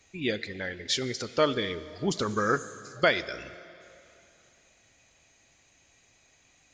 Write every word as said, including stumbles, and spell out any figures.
día que la elección estatal de Württemberg, Baden.